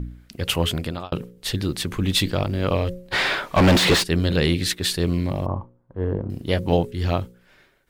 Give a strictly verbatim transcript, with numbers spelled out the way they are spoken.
jeg tror sådan generelt tillid til politikerne, og om man skal stemme eller ikke skal stemme, og øh, ja, hvor vi har